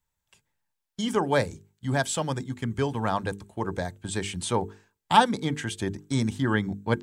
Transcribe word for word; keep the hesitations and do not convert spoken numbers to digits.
Either way, you have someone that you can build around at the quarterback position. So I'm interested in hearing what